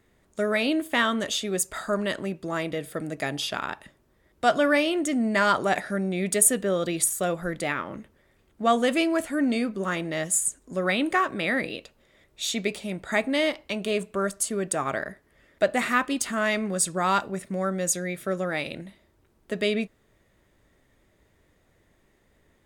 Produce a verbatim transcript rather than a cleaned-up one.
Lorraine found that she was permanently blinded from the gunshot. But Lorraine did not let her new disability slow her down. While living with her new blindness, Lorraine got married. She became pregnant and gave birth to a daughter. But the happy time was wrought with more misery for Lorraine. The baby